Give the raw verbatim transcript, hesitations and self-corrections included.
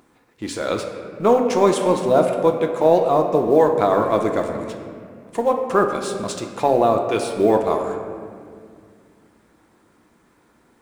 He says, no choice was left but to call out the war power of the government. For what purpose must he call out this war power?